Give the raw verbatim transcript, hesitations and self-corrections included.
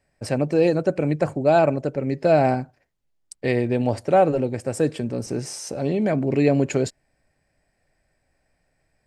O sea, no te, no te permita jugar, no te permita eh, demostrar de lo que estás hecho. Entonces, a mí me aburría mucho eso.